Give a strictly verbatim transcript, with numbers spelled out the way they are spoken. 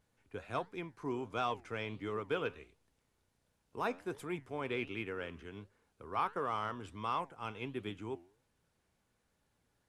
to help improve valve train durability. Like the three point eight liter engine, the rocker arms mount on individual